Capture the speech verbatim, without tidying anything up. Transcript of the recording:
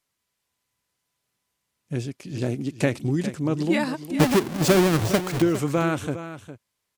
Dus ik, jij, je kijkt moeilijk, Madelon. Ja, ja. Zou je een gok durven wagen